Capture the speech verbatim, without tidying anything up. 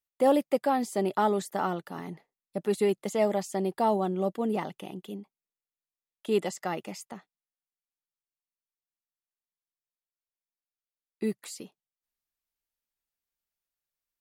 Te olitte kanssani alusta alkaen ja pysyitte seurassani kauan lopun jälkeenkin. Kiitos kaikesta. Yksi.